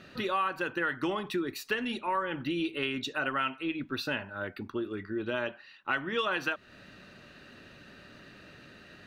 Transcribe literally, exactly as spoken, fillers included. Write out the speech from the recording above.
The odds that they're going to extend the R M D age at around eighty percent. I completely agree with that. I realize that